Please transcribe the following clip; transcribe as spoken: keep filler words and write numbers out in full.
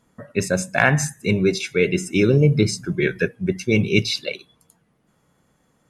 is a stance in which weight is evenly distributed between each leg.